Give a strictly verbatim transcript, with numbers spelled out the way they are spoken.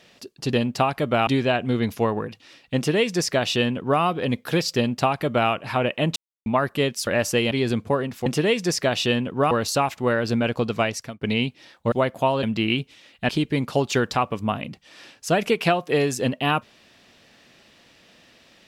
to then talk about do that moving forward. In today's discussion, Rob and Kristen talk about how to enter markets or S A M D is important for. In today's discussion, Rob for a software as a medical device company or why Quality M D and keeping culture top of mind. Sidekick Health is an app